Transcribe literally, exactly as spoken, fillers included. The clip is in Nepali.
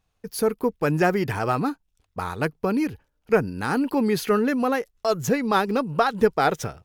अमृतसरको पन्जाबी ढाबामा पालक पनीर र नानको मिश्रणले मलाई अझै माग्न बाध्य पार्छ।